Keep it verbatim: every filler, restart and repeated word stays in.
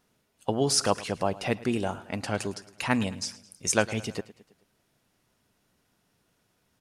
A wall sculpture by Ted Bieler entitled "Canyons" is located at